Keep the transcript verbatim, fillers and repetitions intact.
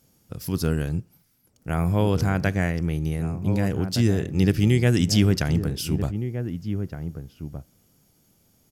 负责人，然后他大概每年应该，我记得你的频率应该是一季会讲一本书吧？你的频率应该是一季会讲一本书吧？